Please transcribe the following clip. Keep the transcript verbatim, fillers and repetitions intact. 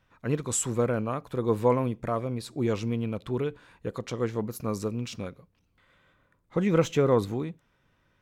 a nie tylko suwerena, którego wolą i prawem jest ujarzmienie natury jako czegoś wobec nas zewnętrznego. Chodzi wreszcie o rozwój,